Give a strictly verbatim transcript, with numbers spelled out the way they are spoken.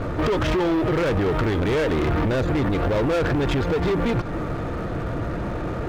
Ток-шоу «Радио Крым Реалии» на средних волнах на частоте пять.